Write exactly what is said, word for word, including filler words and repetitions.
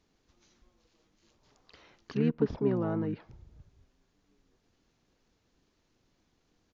клипы с миланой